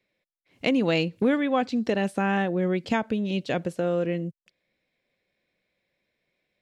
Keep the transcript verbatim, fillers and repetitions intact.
Anyway, we're rewatching Teresa. We're recapping each episode and